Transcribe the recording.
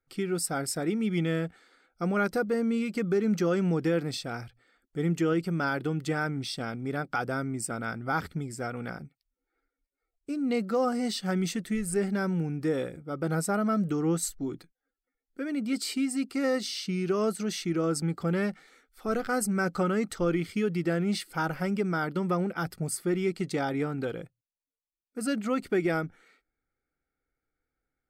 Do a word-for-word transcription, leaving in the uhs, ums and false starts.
کیر رو سرسری میبینه و مرتب بهم میگه که بریم جای مدرن شهر، بریم جایی که مردم جمع میشن، میرن قدم میزنن، وقت میگذرونن. این نگاهش همیشه توی ذهنم مونده و به نظرم هم درست بود. ببینید یه چیزی که شیراز رو شیراز میکنه فارغ از مکانهای تاریخی و دیدنیش فرهنگ مردم و اون اتمسفریه که جریان داره. بذارید رک بگم،